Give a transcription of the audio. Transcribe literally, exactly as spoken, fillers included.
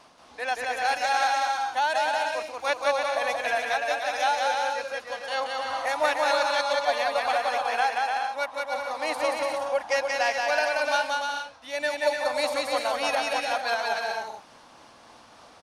de la secretaria Karen, por supuesto, el alcalde encargado del consejo, hemos estado acompañando para reiterar nuestro compromiso, porque la escuela de la mamá tiene un compromiso con la vida, con la pedagogía.